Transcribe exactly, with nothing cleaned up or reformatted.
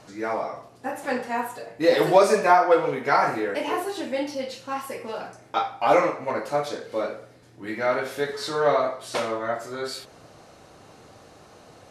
yellow. That's fantastic. Yeah, it wasn't that way when we got here. It has such a vintage, classic look. I, I don't want to touch it, but we got to fix her up. So after this...